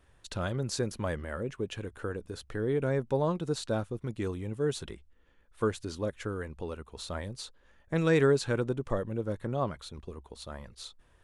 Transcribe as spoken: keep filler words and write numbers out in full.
time, and since my marriage, which had occurred at this period, I have belonged to the staff of McGill University, first as lecturer in political science, and later as head of the Department of Economics and Political Science.